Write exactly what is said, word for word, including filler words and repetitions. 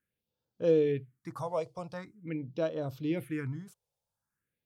Øh, det kommer ikke på en dag, men der er flere og flere nye.